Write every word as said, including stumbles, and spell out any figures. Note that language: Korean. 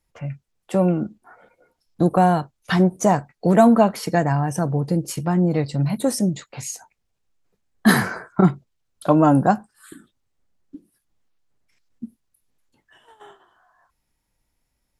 좀 누가 반짝 우렁각 씨가 나와서 모든 집안일을 좀 해줬으면 좋겠어. 너무한가?